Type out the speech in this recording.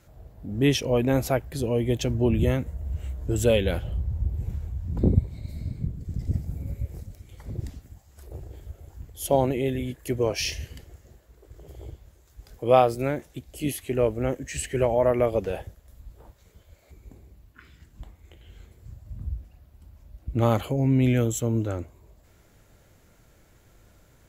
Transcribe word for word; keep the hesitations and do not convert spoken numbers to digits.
besh oydan sakkiz oygacha bo'lgan bo'zaylar. Soni ellik ikki bosh. Vazni ikki yuz kilo bilan uch yuz kilo oralig'ida. Narxi o'n million so'mdan.